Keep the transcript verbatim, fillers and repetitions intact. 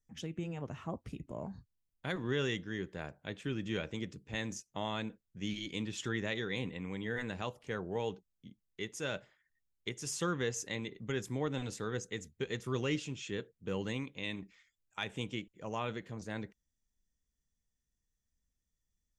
actually being able to help people. I really agree with that. I truly do. I think it depends on the industry that you're in. And when you're in the healthcare world, it's a it's a service, and but it's more than a service. It's it's relationship building. And I think it, a lot of it comes down to